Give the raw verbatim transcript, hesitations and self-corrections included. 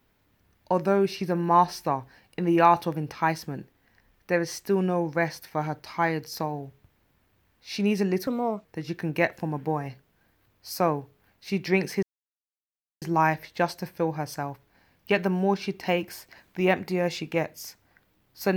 Although she's a master in the art of enticement, there is still no rest for her tired soul. She needs a little more that you can get from a boy. So she drinks his life just to fill herself, yet the more she takes, the emptier she gets. So